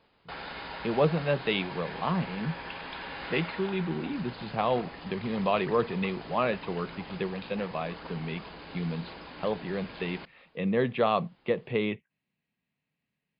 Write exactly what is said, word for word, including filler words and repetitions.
It wasn't that they were lying. They truly believed this is how their human body worked, and they wanted it to work because they were incentivized to make humans healthier and safe. And their job, get paid,